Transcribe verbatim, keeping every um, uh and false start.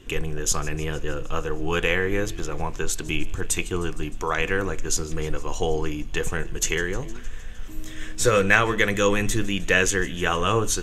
getting this on any of the other wood areas because I want this to be particularly brighter, like this is made of a wholly different material. So now we're going to go into the desert yellow. It's a